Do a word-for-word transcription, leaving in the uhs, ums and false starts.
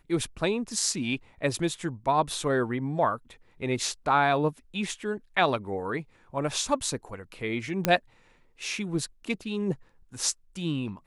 It was plain to see, as Mister Bob Sawyer remarked in a style of Eastern allegory on a subsequent occasion, that she was getting the steam